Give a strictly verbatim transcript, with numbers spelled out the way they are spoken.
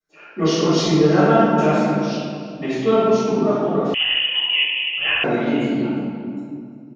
Los consideraban tracios, mezclados con una población caribeña.